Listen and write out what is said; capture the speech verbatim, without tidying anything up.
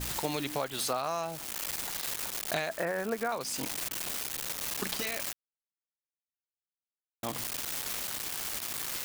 como ele pode usar. É, é legal, assim. Porque...